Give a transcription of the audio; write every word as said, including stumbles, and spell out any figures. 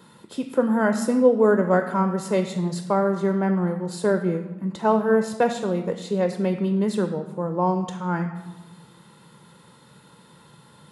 Keep from her a single word of our conversation as far as your memory will serve you, and tell her especially that she has made me miserable for a long time.